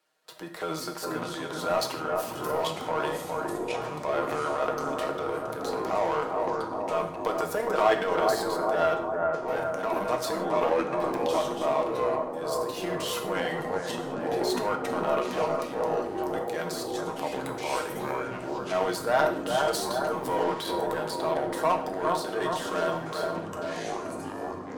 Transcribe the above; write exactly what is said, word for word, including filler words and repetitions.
because it's going to be a disaster if the one party driven by a very radical agenda gets in power. Um, but the thing that I noticed that you know, I'm not seeing a lot of people talk about is the huge swing in historic turnout of young people against the Republican Party. Now, is that just a vote against Donald Trump, or is it a trend?